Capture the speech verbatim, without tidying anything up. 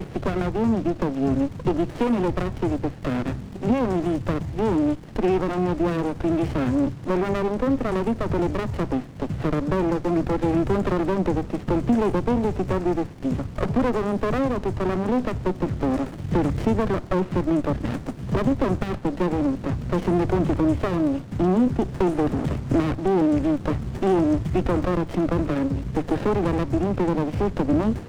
I Paladini di Tavieni, edizione Le tracce di Pescara. Vieni vita, vieni, scriveva il mio diario a quindici anni. Voglio andare incontro alla vita con le braccia aperte. Sarà bello come correre incontro al vento che ti spompilla i capelli e ti toglie il respiro. Oppure come un torero che con la muleta aspetta il toro. Per ucciderlo o essermi intornato. La vita in parte è già venuta, facendo conti con i sogni, i miti e il dolore. Ma vieni vita, vieni, dico ancora a cinquanta anni, perché fuori dal labirinto della ricerca di me